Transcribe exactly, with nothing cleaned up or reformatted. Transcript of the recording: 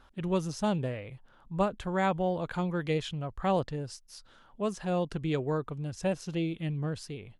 It was a Sunday, but to rabble a congregation of prelatists was held to be a work of necessity and mercy.